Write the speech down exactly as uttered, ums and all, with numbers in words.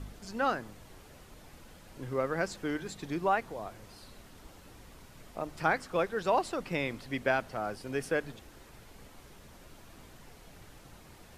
is none. And whoever has food is to do likewise. Um, tax collectors also came to be baptized, and they said,